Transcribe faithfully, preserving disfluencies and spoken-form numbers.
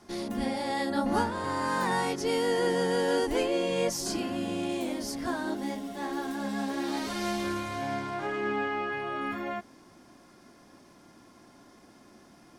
Then why do these tears come at night?